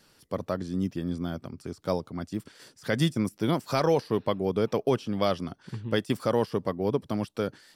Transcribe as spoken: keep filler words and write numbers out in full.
Спартак, Зенит, я не знаю, там, ЦСКА, Локомотив. Сходите на стадион в хорошую погоду, это очень важно. Uh-huh. Пойти в хорошую погоду, потому что